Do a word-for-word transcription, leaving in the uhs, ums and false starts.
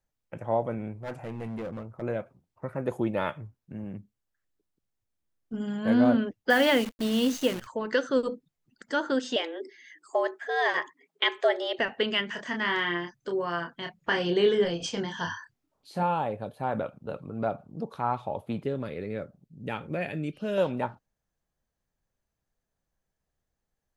อาจจะเพราะว่ามันน่าใช้เงินเยอะมั้งเขาเลยแบบค่อนข้างจะคุยนานอืมอืมแล้วก็แล้วอย่างนี้เขียนโค้ดก็คือก็คือเขียนโค้ดเพื่อแอปตัวนี้แบบเป็นการพัฒนาตัวแอปไปเรื่อยๆใช่ไหมคะใช่ครับใช่แบบแบบมันแบบลูกค้าขอฟีเจอร์ใหม่อะไรเงี้ยแบบอยากได้อันนี้เพิ่มอยาก